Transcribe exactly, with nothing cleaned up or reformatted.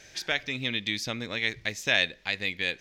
expecting him to do something. Like I, I said, I think that